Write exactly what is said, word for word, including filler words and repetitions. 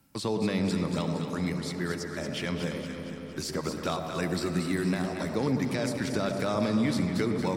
Household names in the realm of premium spirits and champagne. Discover the top flavors of the year now by going to caskers dot com and using code